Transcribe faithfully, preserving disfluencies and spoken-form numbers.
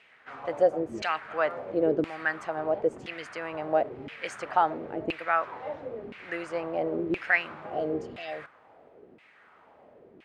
that doesn't stop what, you know, the momentum and what this team is doing and what is to come. I think about losing in Ukraine and how